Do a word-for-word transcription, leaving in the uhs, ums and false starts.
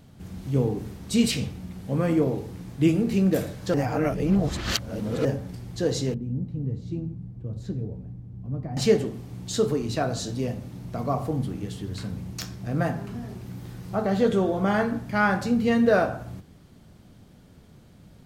有激情，我们有聆听的这这些聆听的心所赐给我们。我们感谢主赐福以下的时间，祷告奉主耶稣的圣名，阿们。好，感谢主。我们看今天的